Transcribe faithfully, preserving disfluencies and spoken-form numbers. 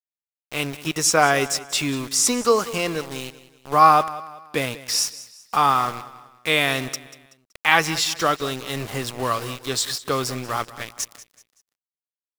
and he decides to single-handedly rob banks. Um, and as he's struggling in his world, he just goes and robs banks.